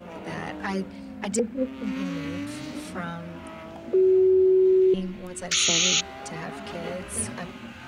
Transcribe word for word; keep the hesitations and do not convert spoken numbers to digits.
that. I I did make the move from once I started to have kids. I